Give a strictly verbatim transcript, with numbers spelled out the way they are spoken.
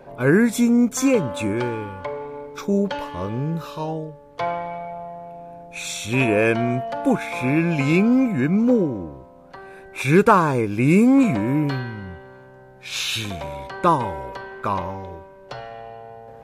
而今渐觉出蓬蒿。时人不识凌云木，直待凌云始道高。